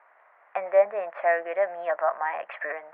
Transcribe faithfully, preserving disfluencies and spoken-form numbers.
and then they interrogated me about my experience.